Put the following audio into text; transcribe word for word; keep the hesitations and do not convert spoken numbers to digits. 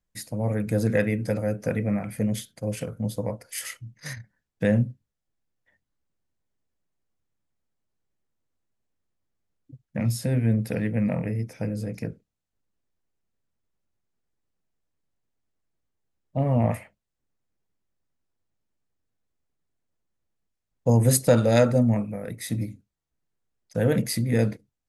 استمر الجهاز القديم ده لغاية تقريبا ألفين وستاشر ألفين وسبعتاشر. فاهم. كان سبعة تقريبا أو تمانية، حاجة زي كده. اه، هو فيستا اللي أقدم ولا إكس بي؟ تقريبا إكس بي أقدم.